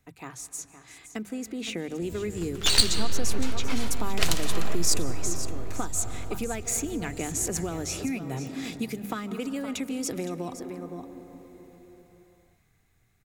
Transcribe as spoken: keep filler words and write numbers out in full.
podcasts. And please be sure to leave a review, which helps us reach and inspire others with these stories. Plus, if you like seeing our guests as well as hearing them, you can find video interviews available